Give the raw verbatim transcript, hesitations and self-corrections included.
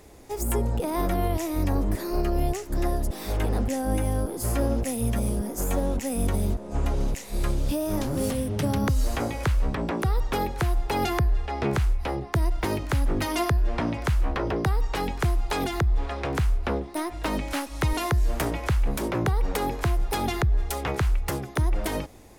Together and I'll come real close. Can I blow your whistle, baby, whistle, baby? Here we go. Da da da da da da da da da da da da da da da da da.